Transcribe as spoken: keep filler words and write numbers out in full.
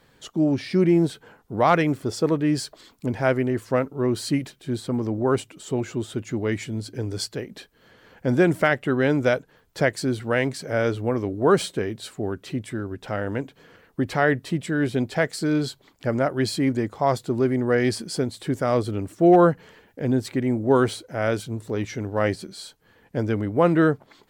school shootings, rotting facilities, and having a front row seat to some of the worst social situations in the state. And then factor in that Texas ranks as one of the worst states for teacher retirement. Retired teachers in Texas have not received a cost of living raise since two thousand four, and it's getting worse as inflation rises. And then we wonder,